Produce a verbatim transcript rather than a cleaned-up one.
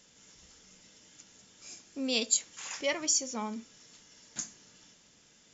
меч первый сезон